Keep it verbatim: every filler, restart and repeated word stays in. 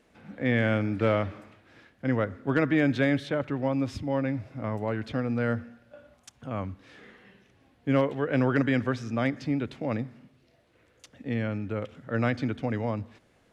And uh, anyway, we're going to be in James chapter one this morning uh, while you're turning there. Um, you know, we're, and we're going to be in verses nineteen to twenty, and uh, or nineteen to twenty-one.